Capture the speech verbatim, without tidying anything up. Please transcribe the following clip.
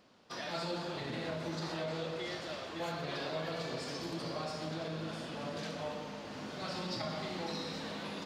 他说每天要附近要个万的要到九十度、九八十度这样子，然后那时候墙壁都。